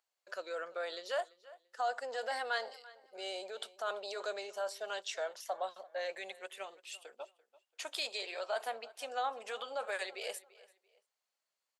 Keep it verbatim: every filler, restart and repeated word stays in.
kalıyorum böylece. Kalkınca da hemen e, YouTube'dan bir yoga meditasyonu açıyorum. Sabah e, günlük rutin oluşturdum. Çok iyi geliyor. Zaten bittiğim zaman vücudum da böyle bir es-